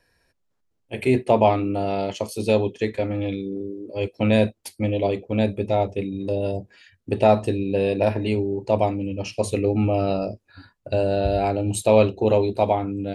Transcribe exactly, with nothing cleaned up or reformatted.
أكيد طبعا. آه، شخص زي أبو تريكة من الأيقونات من الأيقونات بتاعة ال بتاعة ال- الأهلي، وطبعا من الأشخاص اللي هم آه، على المستوى الكروي طبعا